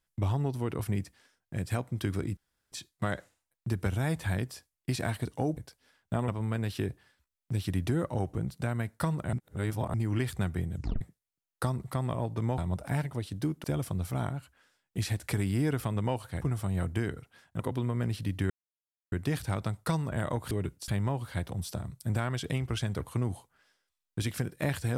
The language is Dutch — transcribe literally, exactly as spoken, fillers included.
behandeld wordt of niet. Het helpt natuurlijk wel iets. Maar de bereidheid is eigenlijk het openen. Namelijk op het moment dat je, dat je die deur opent, daarmee kan er in ieder geval een nieuw licht naar binnen. Kan, kan er al de mogelijkheid. Want eigenlijk wat je doet, het stellen van de vraag, is het creëren van de mogelijkheid. Openen van jouw deur. En ook op het moment dat je die deur dicht houdt, dan kan er ook door de, geen mogelijkheid ontstaan. En daarom is één procent ook genoeg. Dus ik vind het echt heel